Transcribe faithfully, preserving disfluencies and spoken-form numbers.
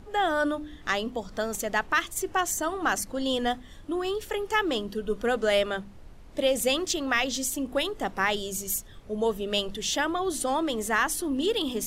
dando a importância da participação masculina no enfrentamento do problema. Presente em mais de cinquenta países, o movimento chama os homens a assumirem responsabilidade